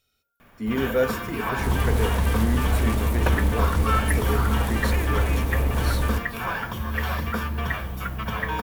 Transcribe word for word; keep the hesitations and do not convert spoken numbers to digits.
The university official credit moved to Division One for the increase of range points.